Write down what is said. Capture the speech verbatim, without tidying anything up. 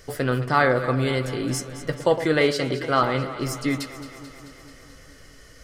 In Ontario communities, the population decline is due to